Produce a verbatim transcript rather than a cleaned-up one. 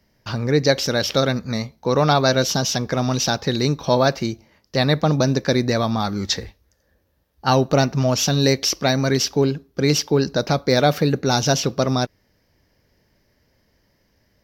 Hungry jacks રેસ્ટોરન્ટને corona વાયરસના સંક્રમણ સાથે લિંક હોવાથી તેને પણ બંધ કરી દેવામાં આવ્યું છે. આ ઉપરાંત motion lakhs primary school, pre school તથા પેરાફિલ્ડ પ્લાઝા સુપરમાર્કેટ